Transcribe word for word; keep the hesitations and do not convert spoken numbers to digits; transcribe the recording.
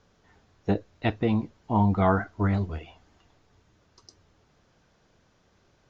The Epping-Ongar Railway.